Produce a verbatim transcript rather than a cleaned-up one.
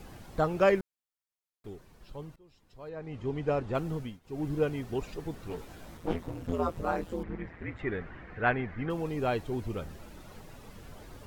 টাঙ্গাইল সন্তোষ ছয়ানি জমিদার জাহ্নবী চৌধুরানীর বর্ষপুত্র বৈকুণ্ঠনাথ রায় চৌধুরীর স্ত্রী ছিলেন রানী দিনমণি রায় চৌধুরানী।